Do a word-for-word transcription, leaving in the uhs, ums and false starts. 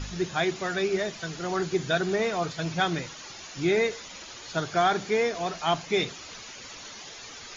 दिखाई पड़ रही है संक्रमण की दर में और संख्या में, ये सरकार के और आपके